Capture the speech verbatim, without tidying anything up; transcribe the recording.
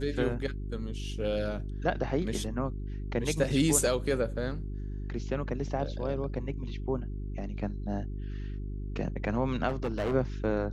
فيديو ف... بجد مش لا ده حقيقي مش لان هو كان مش نجم تهييس لشبونه. او كده فاهم. كريستيانو كان لسه عيل صغير وهو كان نجم لشبونه، يعني كان كان كان هو من افضل لعيبه في